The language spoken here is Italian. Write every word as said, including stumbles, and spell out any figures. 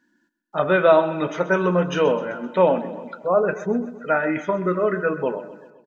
Aveva un fratello maggiore, Antonio, il quale fu tra i fondatori del Bologna.